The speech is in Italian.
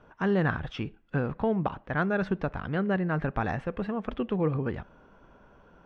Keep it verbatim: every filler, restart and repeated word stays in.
allenarci, eh, combattere, andare sul tatami, andare in altre palestre, possiamo fare tutto quello che vogliamo.